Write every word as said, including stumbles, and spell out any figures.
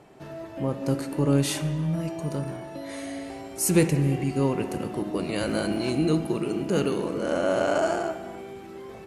全くこらえ性のない子だな。すべての指が折れたらここには何人残るんだろうな。